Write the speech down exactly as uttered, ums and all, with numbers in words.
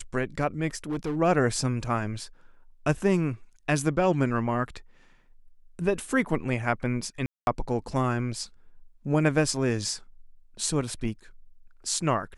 bowsprit got mixed with the rudder sometimes, a thing, as the bellman remarked, that frequently happens in tropical climes, when a vessel is, so to speak, snarked.